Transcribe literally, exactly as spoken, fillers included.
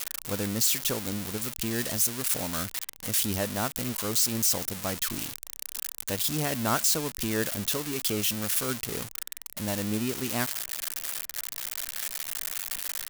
whether Mister Tilden would have appeared as the reformer if he had not been grossly insulted by Tweed, that he had not so appeared until the occasion referred to, and that immediately after